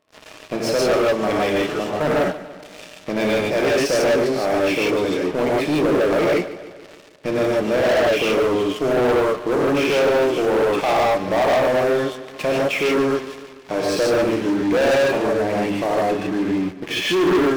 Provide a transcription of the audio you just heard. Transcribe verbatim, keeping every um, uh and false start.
And set up my maker corner. And then in edit settings, I chose a point two at the right. And then from there, I chose four verticals or top and bottom layers, temperature, a seventy degree bed, or a ninety-five degree extruder,